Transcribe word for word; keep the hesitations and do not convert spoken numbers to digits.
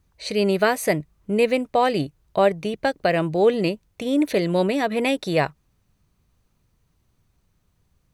Srinivasan, Nivin poly और दीपक परम्बोल ने तीन फिल्मों में अभिनय किया।